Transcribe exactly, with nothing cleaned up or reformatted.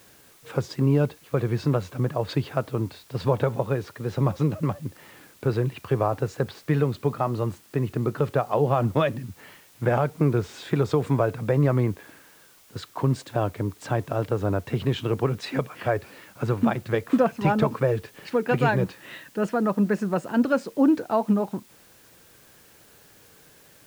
fasziniert. Ich wollte wissen, was es damit auf sich hat, und das Wort der Woche ist gewissermaßen dann mein persönlich privates Selbstbildungsprogramm. Sonst bin ich den Begriff der Aura nur in den Werken des Philosophen Walter Benjamin, das Kunstwerk im Zeitalter seiner technischen Reproduzierbarkeit, also weit weg von der TikTok-Welt. Ich wollte gerade sagen, das war noch ein bisschen was anderes und auch noch